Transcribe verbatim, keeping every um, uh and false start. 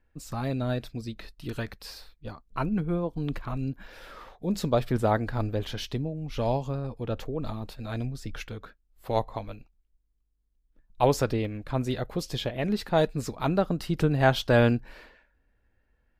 Cyanide-Musik direkt ja, anhören kann und zum Beispiel sagen kann, welche Stimmung, Genre oder Tonart in einem Musikstück vorkommen. Außerdem kann sie akustische Ähnlichkeiten zu anderen Titeln herstellen.